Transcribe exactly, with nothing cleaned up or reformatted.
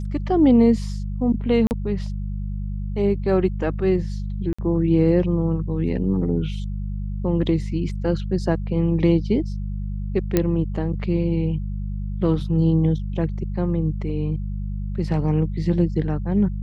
Es que también es complejo, pues, eh, que ahorita, pues, el gobierno, el gobierno, los congresistas, pues, saquen leyes que permitan que los niños prácticamente, pues, hagan lo que se les dé la gana.